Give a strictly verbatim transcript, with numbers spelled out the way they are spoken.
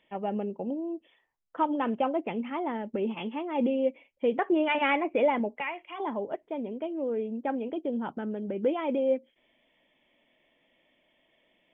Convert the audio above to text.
và mình cũng không nằm trong cái trạng thái là bị hạn hán i đê, thì tất nhiên a i nó sẽ là một cái khá là hữu ích cho những cái người trong những cái trường hợp mà mình bị bí i đê.